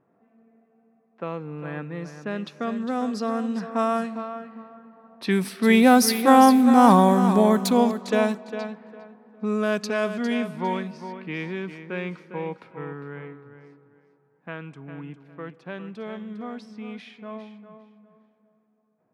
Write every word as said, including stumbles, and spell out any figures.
The Lamb is sent from realms on high to free us from our mortal debt. Let every voice give thankful praise and weep for tender mercy shown.